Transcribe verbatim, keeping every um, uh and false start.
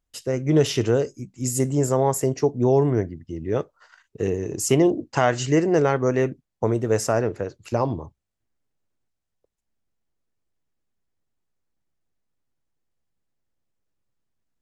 İşte gün aşırı izlediğin zaman seni çok yormuyor gibi geliyor. Ee, senin tercihlerin neler, böyle komedi vesaire mi, fe- falan mı?